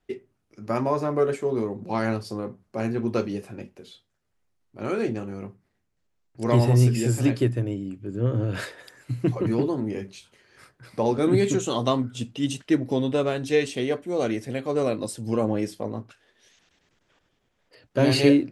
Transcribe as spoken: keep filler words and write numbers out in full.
Ben bazen böyle şey oluyorum. Vay anasını. Bence bu da bir yetenektir. Ben öyle inanıyorum. Vuramaması bir Yeteneksizlik yetenek. yeteneği gibi değil mi? Tabii oğlum geç. Dalga mı geçiyorsun? Adam ciddi ciddi bu konuda bence şey yapıyorlar. Yetenek alıyorlar. Nasıl vuramayız falan. Ben Yani şey